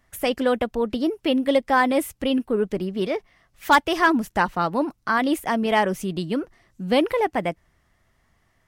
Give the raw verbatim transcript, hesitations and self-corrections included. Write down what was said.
சைக்கிளோட்ட போட்டியின் பெண்களுக்கான ஸ்பிரிண்ட் குழு பிரிவில் ஃபத்தேஹா முஸ்தாஃபாவும் ஆனிஸ் அமீரா ருசீடியும் வெண்கலப் பதக்கம்